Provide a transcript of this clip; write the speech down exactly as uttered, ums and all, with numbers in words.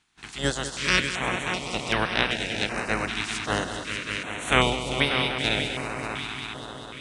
users to use when they were editing it, when they would be started. So we